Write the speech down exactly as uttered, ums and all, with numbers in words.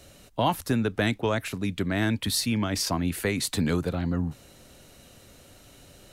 Often the bank will actually demand to see my sunny face to know that I'm a